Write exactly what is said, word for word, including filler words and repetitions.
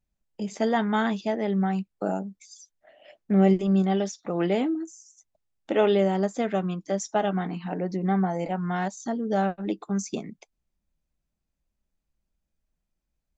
Esa es la magia del mindfulness. No elimina los problemas, pero le da las herramientas para manejarlos de una manera más saludable y consciente.